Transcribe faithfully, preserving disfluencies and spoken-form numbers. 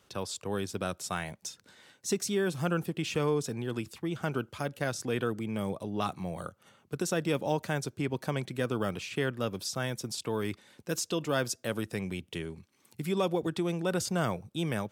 tell stories about science. Six years, one hundred fifty shows, and nearly three hundred podcasts later, we know a lot more. But this idea of all kinds of people coming together around a shared love of science and story, that still drives everything we do. If you love what we're doing, let us know. Email